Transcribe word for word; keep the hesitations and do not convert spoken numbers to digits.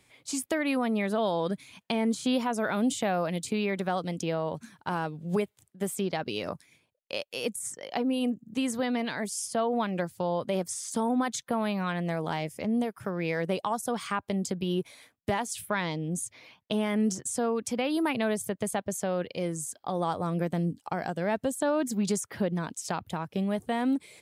She's thirty-one years old, and she has her own show and a two-year development deal uh, with the C W. It's, I mean, these women are so wonderful. They have so much going on in their life, in their career. They also happen to be best friends. And so today you might notice that this episode is a lot longer than our other episodes. We just could not stop talking with them.